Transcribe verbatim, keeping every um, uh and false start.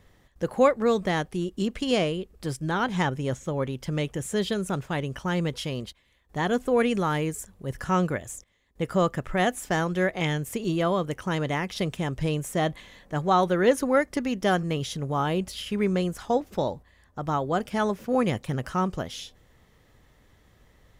The court ruled that the E P A does not have the authority to make decisions on fighting climate change. That authority lies with Congress. Nicole Capretz, founder and C E O of the Climate Action Campaign, said that while there is work to be done nationwide, she remains hopeful about what California can accomplish.